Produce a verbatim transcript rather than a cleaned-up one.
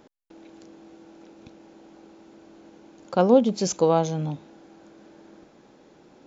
колодец и скважину